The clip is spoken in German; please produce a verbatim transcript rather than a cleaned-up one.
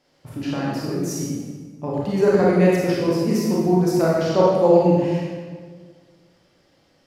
auf den Stein zu entziehen. Auch dieser Kabinettsbeschluss ist vom Bundestag gestoppt worden.